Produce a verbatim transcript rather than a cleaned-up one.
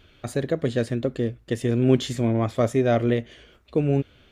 más cerca, pues ya siento que, que sí es muchísimo más fácil darle como un